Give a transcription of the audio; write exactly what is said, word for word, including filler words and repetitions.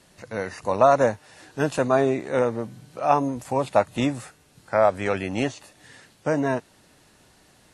școlare, însă mai am fost activ ca violinist până